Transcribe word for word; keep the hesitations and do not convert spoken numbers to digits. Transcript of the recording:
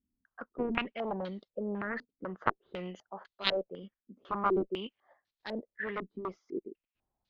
A common element in most conceptions of piety, humility, and religiosity.